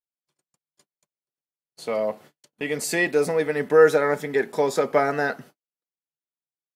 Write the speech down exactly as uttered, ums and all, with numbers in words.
So you can see it doesn't leave any burrs. I don't know if you can get close up on that.